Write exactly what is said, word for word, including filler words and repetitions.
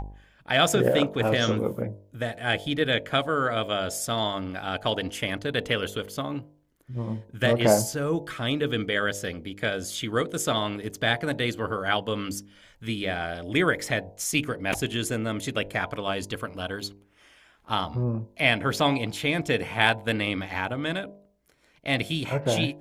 I also yeah, think with absolutely. him that uh, he did a cover of a song uh, called Enchanted, a Taylor Swift song, mm-hmm. that okay. is so kind of embarrassing because she wrote the song. It's back in the days where her albums, the uh, lyrics had secret messages in them. She'd like capitalize different letters. Um, mm. And her song Enchanted had the name Adam in it. And he, okay. she,